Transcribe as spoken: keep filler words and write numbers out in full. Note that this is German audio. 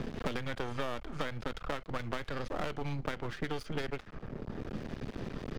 verlängerte Saad seinen Vertrag um ein weiteres Album bei Bushidos Label